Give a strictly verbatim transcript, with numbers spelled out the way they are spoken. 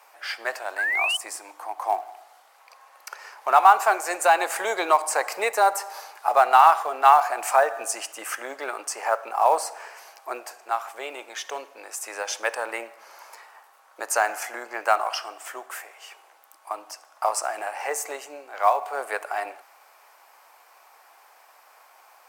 Schmetterling aus diesem Kokon. Und am Anfang sind seine Flügel noch zerknittert, aber nach und nach entfalten sich die Flügel und sie härten aus. Und nach wenigen Stunden ist dieser Schmetterling mit seinen Flügeln dann auch schon flugfähig. Und aus einer hässlichen Raupe wird ein